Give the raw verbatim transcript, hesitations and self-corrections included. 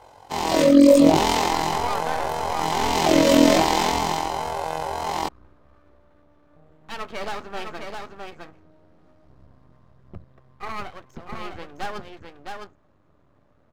I don't care, that was amazing, okay, that was amazing. Oh, that looked so amazing, that was amazing, that was...